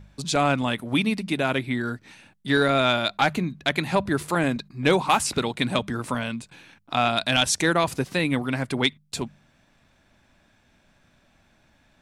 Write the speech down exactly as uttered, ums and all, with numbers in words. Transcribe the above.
John, like, we need to get out of here. You're, uh, I can, I can help your friend. No hospital can help your friend. Uh, and I scared off the thing, and we're gonna have to wait till.